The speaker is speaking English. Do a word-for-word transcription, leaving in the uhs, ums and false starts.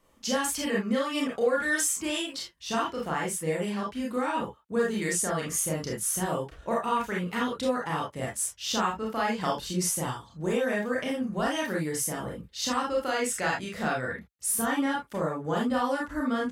Just hit a million orders stage? Shopify's there to help you grow. Whether you're selling scented soap or offering outdoor outfits, Shopify helps you sell. Wherever and whatever you're selling, Shopify's got you covered. Sign up for a one dollar per month